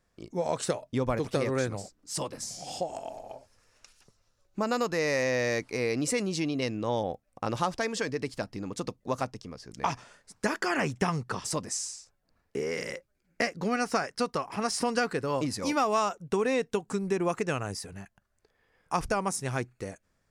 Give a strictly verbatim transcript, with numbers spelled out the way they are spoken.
わあ来た呼ばれて契約します。そうです。はあ、まあ、なので、えー、にせんにじゅうにねん の, あのハーフタイムショーに出てきたっていうのもちょっと分かってきますよね。あ、だからいたんか。そうです。えー、えごめんなさい、ちょっと話飛んじゃうけど、いいですよ。今はドレーと組んでるわけではないですよね。アフターマスに入って